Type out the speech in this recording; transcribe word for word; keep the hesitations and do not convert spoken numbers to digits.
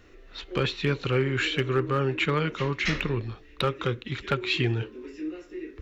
спасти отравившегося грибами человека очень трудно так как их токсины